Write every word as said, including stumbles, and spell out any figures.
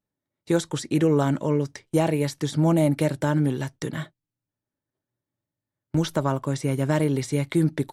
Joskus idulla on ollut järjestys moneen kertaan myllättynä. Mustavalkoisia ja värillisiä kymppikuja